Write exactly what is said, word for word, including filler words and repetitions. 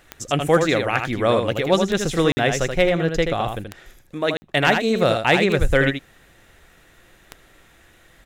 unfortunately a rocky road. Like, it wasn't just this really nice, like, hey, I'm going to take off. And like, and I gave a, I gave a thirty